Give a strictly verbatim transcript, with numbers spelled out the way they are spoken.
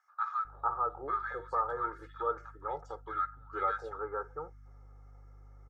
Arago, comparé aux étoiles filantes, la politique de la congrégation.